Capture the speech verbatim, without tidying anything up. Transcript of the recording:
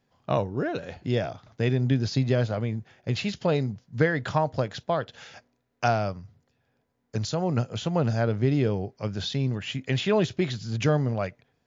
Oh, really? Yeah. They didn't do the C G I. I mean, and she's playing very complex parts. Um, and someone someone had a video of the scene where she, and she only speaks the German like